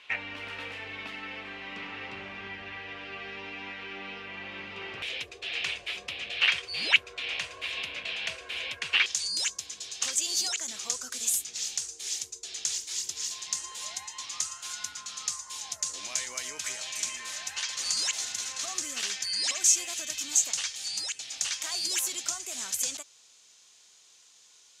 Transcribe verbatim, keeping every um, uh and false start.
回復するコンテナを選択。